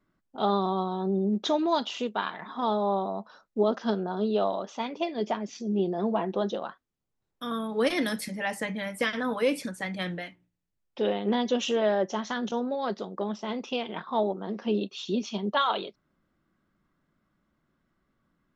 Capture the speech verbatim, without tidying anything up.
嗯，周末去吧，然后我可能有三天的假期，你能玩多久啊？嗯，我也能请下来三天的假，那我也请三天呗。对，那就是加上周末，总共三天，然后我们可以提前到，也